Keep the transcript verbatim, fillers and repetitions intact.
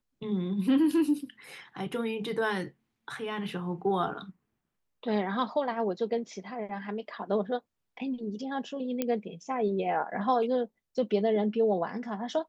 嗯，哎，终于这段黑暗的时候过了。对，然后后来我就跟其他人还没考的，我说，哎，你一定要注意那个点下一页啊。然后就就别的人比我晚考，他说